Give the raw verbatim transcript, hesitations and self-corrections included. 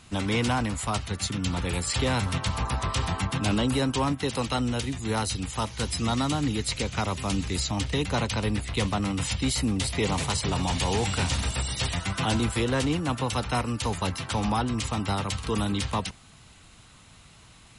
namena any amin'ny faritra atsimo ny Madagasikara. Nanaingy androany teto Antananarivo azy ny faritra Tsinanana ny hetsika caravane de santé karakarain'ny fikambanana fitisy ny ministera ny fahasalamam-bahoaka. Any ivelany nampahafantariny tao Vatican omaly ny fandaharam-potoanan'ny Papa